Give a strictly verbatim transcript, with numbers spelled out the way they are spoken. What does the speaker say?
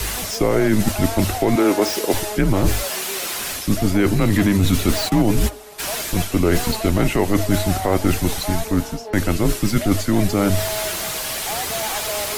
sein, gibt eine Kontrolle, was auch immer. Das ist eine sehr unangenehme Situation. Und vielleicht ist der Mensch auch jetzt nicht sympathisch, muss es nicht ein Polizist sein, kann sonst eine Situation sein.